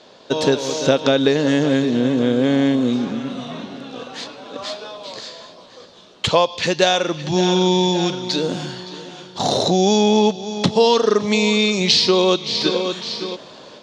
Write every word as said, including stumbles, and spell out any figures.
تا پدر بود خوب پر می شد